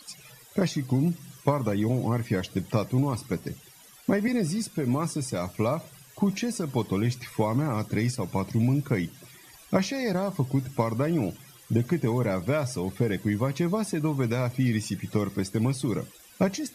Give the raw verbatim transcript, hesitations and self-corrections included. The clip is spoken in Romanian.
Ca și cum Pardaion ar fi așteptat un oaspete. Mai bine zis, pe masă se afla cu ce să potolești foamea a trei sau patru mâncăi. Așa era făcut Pardaion. De câte ori avea să ofere cuiva ceva, se dovedea a fi risipitor peste măsură. Acest